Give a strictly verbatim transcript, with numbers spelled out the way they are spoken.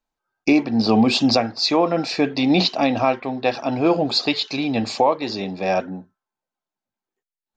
Ebenso müssen Sanktionen für die Nichteinhaltung der Anhörungsrichtlinien vorgesehen werden.